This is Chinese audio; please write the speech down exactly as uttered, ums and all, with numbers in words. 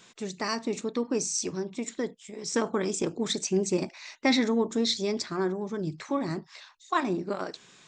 就是大家最初都会喜欢最初的角色或者一些故事情节，但是如果追时间长了，如果说你突然换了一个。